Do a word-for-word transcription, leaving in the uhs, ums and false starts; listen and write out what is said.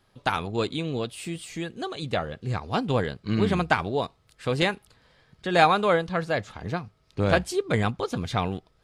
打不过英国区区那么一点人，两万多人，为什么打不过？嗯、首先，这两万多人他是在船上，他基本上不怎么上路。